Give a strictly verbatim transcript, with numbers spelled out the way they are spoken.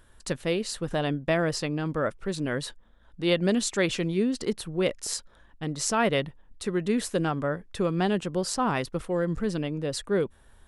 To face with an embarrassing number of prisoners, the administration used its wits and decided to reduce the number to a manageable size before imprisoning this group.